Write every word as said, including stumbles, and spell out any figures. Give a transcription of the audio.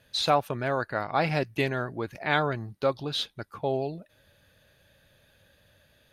South America. I had dinner with Aaron Douglas, Nicole,